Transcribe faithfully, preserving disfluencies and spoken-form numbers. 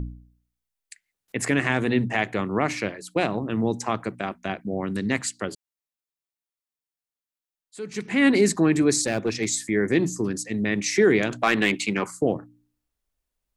It's going to have an impact on Russia as well, and we'll talk about that more in the next presentation. So Japan is going to establish a sphere of influence in Manchuria by nineteen oh four.